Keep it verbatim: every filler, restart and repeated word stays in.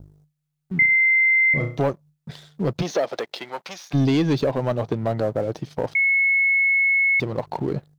Und One, One Piece ist einfach der King. One Piece lese ich auch immer noch den Manga relativ oft. Immer noch cool.